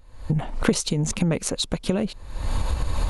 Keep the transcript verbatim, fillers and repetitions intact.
Christians can make such speculation.